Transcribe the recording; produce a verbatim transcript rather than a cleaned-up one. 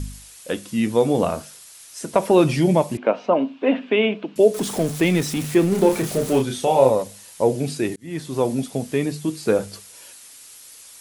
É que, vamos lá. Você está falando de uma aplicação? Perfeito, poucos containers, se enfia num Docker Compose só, alguns serviços, alguns containers, tudo certo.